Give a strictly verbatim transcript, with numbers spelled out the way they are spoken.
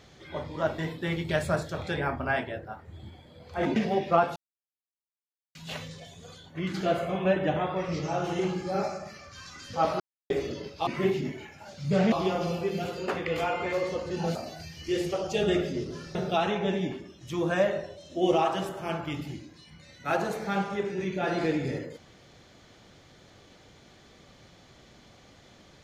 और पूरा देखते हैं कि कैसा स्ट्रक्चर यहाँ बनाया गया था। आइए वो प्राचीन बीच का स्तंभ है जहाँ पर निहाल देवी का आप देखिए, यही मंदिर नरपुर के किनार पे और सबसे ये स्ट्रक्चर देखिए, कारीगरी जो है वो राजस्थान की थी, राजस्थान की पूरी कारीगरी है।